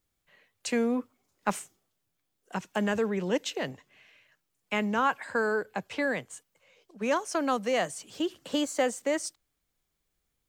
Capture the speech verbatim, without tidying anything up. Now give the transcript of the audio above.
to a, a, another religion and not her appearance. We also know this. He, he says this,